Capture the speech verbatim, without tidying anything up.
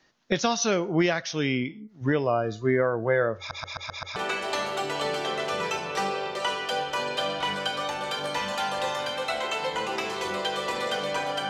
It's also, we actually realize, we are aware of